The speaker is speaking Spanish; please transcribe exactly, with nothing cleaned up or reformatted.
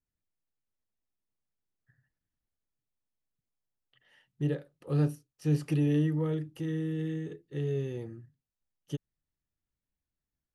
Mira, o sea, se escribe igual que, eh,